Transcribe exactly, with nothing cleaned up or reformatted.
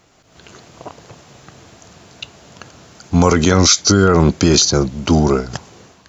моргенштерн песня дура